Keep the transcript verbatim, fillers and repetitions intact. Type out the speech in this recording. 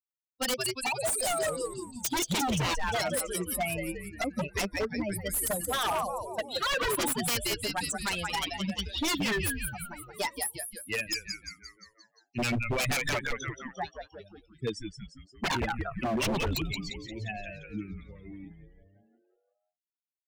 But it's also, you can be that and say, okay, I've organized this so well, but how does this affect the rest of my event and the behaviors of my event? Yes. Yes. And do I have to go? Because it's, yeah, one of those cases we had an employee